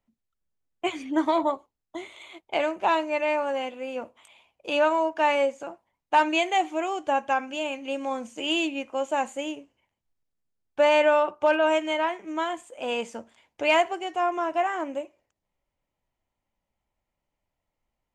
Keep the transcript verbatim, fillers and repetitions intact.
No, era un cangrejo de río. Íbamos a buscar eso. También de fruta, también, limoncillo y cosas así. Pero por lo general más eso. Pero ya después que yo estaba más grande,